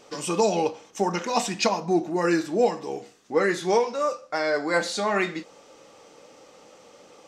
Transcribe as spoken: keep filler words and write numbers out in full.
That's all for the classic chat book. Where is Waldo? Where is Waldo? Uh, we are sorry.